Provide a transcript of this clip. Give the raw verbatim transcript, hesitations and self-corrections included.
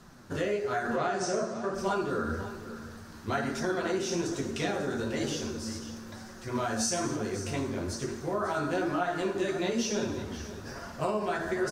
Today I rise up for plunder. My determination is to gather the nations to my assembly of kingdoms, to pour on them my indignation. Oh, my fierce